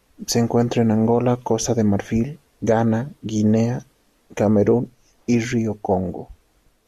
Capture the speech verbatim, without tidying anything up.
Se encuentra en Angola, Costa de Marfil, Ghana, Guinea, Camerún y río Congo.